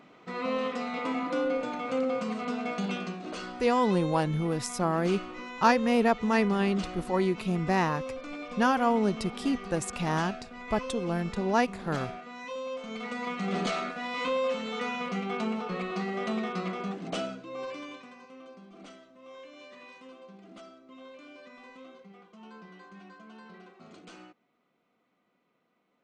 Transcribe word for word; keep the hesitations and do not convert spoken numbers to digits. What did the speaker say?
The only one who is sorry. I made up my mind before you came back, not only to keep this cat, but to learn to like her.